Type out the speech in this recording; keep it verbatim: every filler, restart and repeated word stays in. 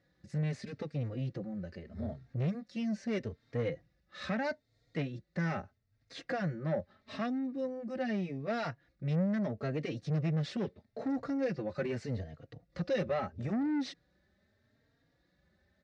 説明するときにもいいと思うんだけれども、うん、年金制度って払っていた期間の半分ぐらいはみんなのおかげで生き延びましょうと。こう考えると分かりやすいんじゃないかと。例えばよんじゅう